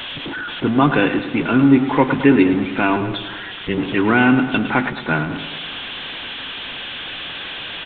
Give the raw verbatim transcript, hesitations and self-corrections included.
The mugger is the only crocodilian found in Iran and Pakistan.